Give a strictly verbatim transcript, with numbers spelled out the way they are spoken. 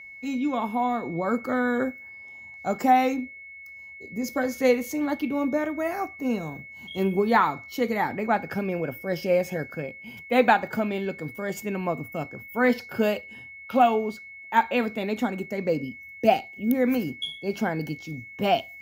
You a hard worker, okay? This person said it seemed like you're doing better without them. And well, y'all, check it out. They about to come in with a fresh-ass haircut. They about to come in looking fresh than a motherfucker. Fresh cut, clothes, everything. They trying to get their baby back. You hear me? They trying to get you back.